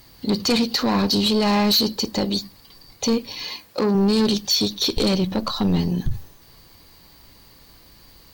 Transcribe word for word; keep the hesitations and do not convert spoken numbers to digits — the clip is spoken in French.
Le territoire du village était habité au Néolithique et à l'époque romaine.